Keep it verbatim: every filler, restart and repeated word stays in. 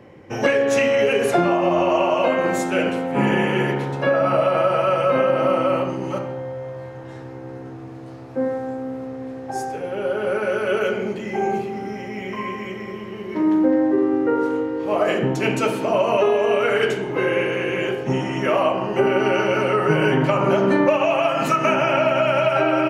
which he is constant victim. Standing here, identified with the American bondsman.